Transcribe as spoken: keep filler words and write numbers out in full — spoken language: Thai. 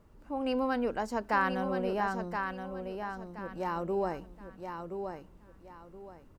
พรุ่งนี้เมื่อวันหยุดราชการนะรู้หรือยังราชการนะรู้หรือยังหยุดยาวด้วยหยุดยาวด้วยหยุดยาวด้วย